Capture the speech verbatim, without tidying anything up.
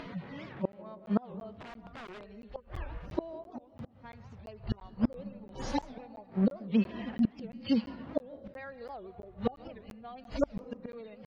Very low, but one in ninety of the building.